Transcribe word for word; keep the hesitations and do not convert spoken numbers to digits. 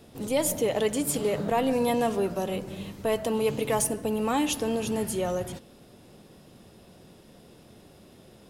В детстве родители брали меня на выборы, поэтому я прекрасно понимаю, что нужно делать.